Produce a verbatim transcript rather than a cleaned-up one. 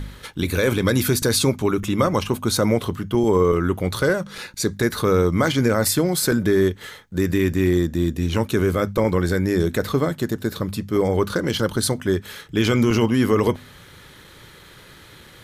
les grèves, les manifestations pour le climat, moi je trouve que ça montre plutôt euh, le contraire. C'est peut-être euh, ma génération, celle des des, des des des des gens qui avaient vingt ans dans les années quatre-vingts, qui étaient peut-être un petit peu en retrait, mais j'ai l'impression que les les jeunes d'aujourd'hui veulent